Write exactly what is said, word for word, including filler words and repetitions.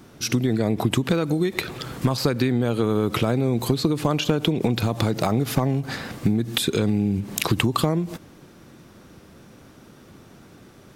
Studiengang Kulturpädagogik, mache seitdem mehrere kleine und größere Veranstaltungen und habe halt angefangen mit ähm, Kulturkram.